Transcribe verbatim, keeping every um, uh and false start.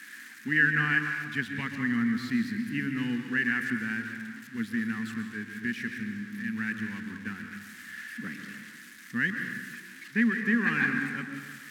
We are not just buckling on the season, even though right after that was the announcement that Bishop and, and Radulov were done. Right. Right? They were, they were on a, a